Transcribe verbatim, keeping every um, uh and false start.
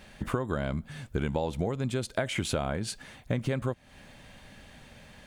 program that involves more than just exercise and can provide